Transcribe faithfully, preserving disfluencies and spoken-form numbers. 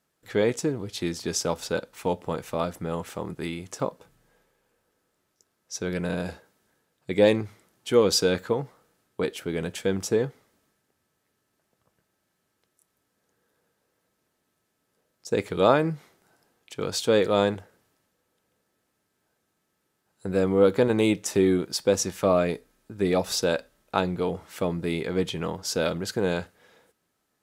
created, which is just offset four point five mil from the top. So we're going to again draw a circle which we're going to trim to. Take a line, draw a straight line, and then we're going to need to specify the offset angle from the original. So I'm just going to